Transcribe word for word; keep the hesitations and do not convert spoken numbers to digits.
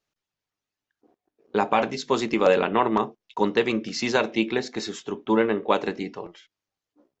La part dispositiva de la norma conté vint-i-sis articles que s'estructuren en quatre títols.